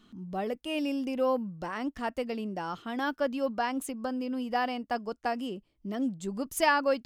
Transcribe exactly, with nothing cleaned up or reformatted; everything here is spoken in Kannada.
ಬಳಕೆಲಿಲ್ದಿರೋ ಬ್ಯಾಂಕ್ ಖಾತೆಗಳಿಂದ ಹಣ ಕದ್ಯೋ ಬ್ಯಾಂಕ್ ಸಿಬ್ಬಂದಿನೂ ಇದಾರೆ ಅಂತ ಗೊತ್ತಾಗಿ ನಂಗ್ ಜುಗುಪ್ಸೆ ಆಗೋಯ್ತು.